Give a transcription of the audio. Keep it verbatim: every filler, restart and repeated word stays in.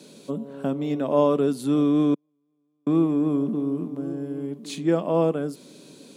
همین آرزومه. چیه آرزو؟